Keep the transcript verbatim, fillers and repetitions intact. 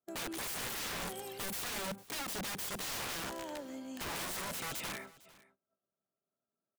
Future.